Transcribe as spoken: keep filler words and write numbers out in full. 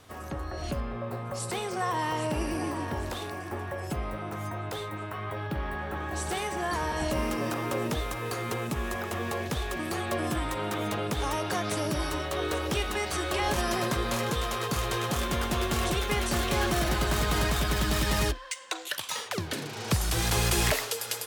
Stay alive. Stay alive. I got to keep it together. Keep it together.